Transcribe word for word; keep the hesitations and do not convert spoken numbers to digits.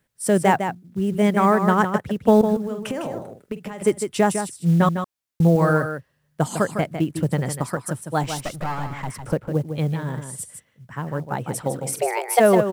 so that, that we then are not the people who will kill, because it's just not more the heart that beats within us, the hearts of flesh that God has put within us, empowered by His Holy Spirit. So